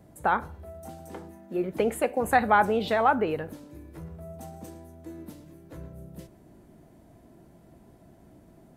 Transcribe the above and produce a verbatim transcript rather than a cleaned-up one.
tá? E ele tem que ser conservado em geladeira.